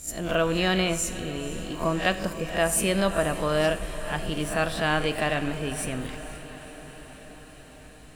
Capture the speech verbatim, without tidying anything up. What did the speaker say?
reuniones y, y contactos que está haciendo para poder agilizar ya de cara al mes de diciembre.